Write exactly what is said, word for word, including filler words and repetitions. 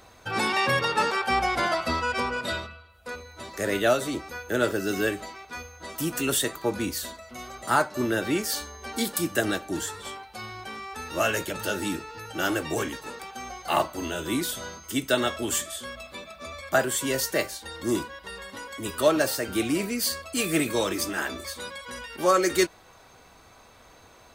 Καρελιώζη, έλα Χατζαντζάρη. Τίτλος εκπομπής: άκου να δεις ή κοίτα να ακούσεις. Βάλε και από τα δύο, να είναι μπόλικο. Άκου να δεις, κοίτα να ακούσεις. Παρουσιαστές: Μ. Νικόλας Αγγελίδης ή Γρηγόρης Νάνης. Βάλε και